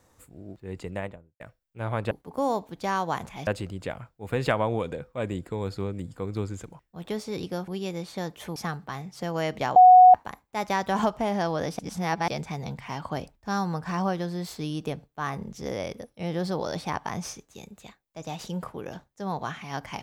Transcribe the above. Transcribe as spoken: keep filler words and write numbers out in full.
服务，所以简单来讲是这样。那换讲，不过我比较晚才要请你讲，我分享完我的，换你跟我说你工作是什么。我就是一个服务业的社畜上班，所以我也比较晚下班，大家都要配合我的下班点才能开会。通常我们开会就是十一点半之类的，因为就是我的下班时间这样。大家辛苦了，这么晚还要开